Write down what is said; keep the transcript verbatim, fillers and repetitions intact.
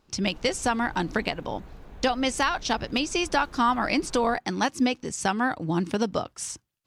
to make this summer unforgettable. Don't miss out. Shop at Macy's dot com or in-store, and let's make this summer one for the books.